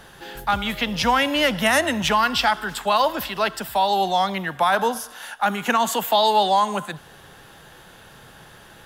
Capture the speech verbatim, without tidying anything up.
Um, you can join me again in John chapter twelve if you'd like to follow along in your Bibles. Um, you can also follow along with the